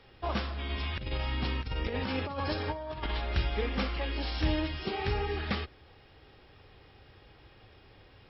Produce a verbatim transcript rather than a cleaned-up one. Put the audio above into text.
跟你抱着我，跟你看着世界。